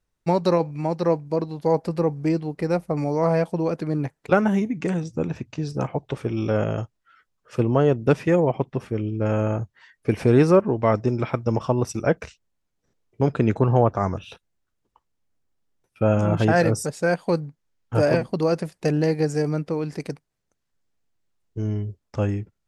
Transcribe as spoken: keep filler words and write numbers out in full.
مضرب مضرب برضو تقعد تضرب بيض وكده، فالموضوع هياخد وقت منك. لا انا هجيب الجاهز ده اللي في الكيس ده، احطه في ال- في الميه الدافيه، واحطه في ال- في الفريزر، وبعدين لحد ما اخلص الاكل ممكن يكون هو اتعمل. انا مش فهيبقى عارف، س- بس هياخد هاخد. هياخد وقت في التلاجة زي ما انت قلت كده. مم. طيب.